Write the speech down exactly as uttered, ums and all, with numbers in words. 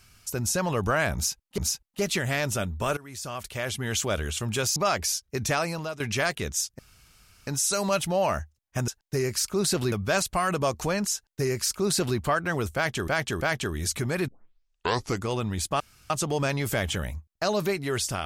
than similar brands. Get your hands on buttery soft cashmere sweaters from just bucks, Italian leather jackets, and so much more. And they exclusively, the best part about Quince, they exclusively partner with factory, factory factories committed to ethical and responsible manufacturing. Elevate your style